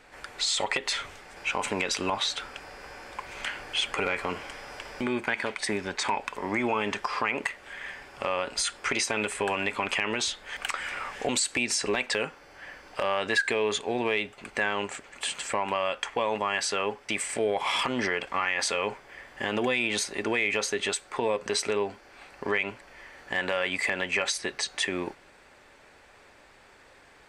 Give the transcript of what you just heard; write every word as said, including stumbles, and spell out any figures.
socket, which often gets lost. Just put it back on. Move back up to the top rewind crank. Uh, it's pretty standard for Nikon cameras. Ohm speed selector. Uh, this goes all the way down from uh, twelve I S O to four hundred I S O, and the way you just the way you adjust it, just pull up this little ring, and uh, you can adjust it to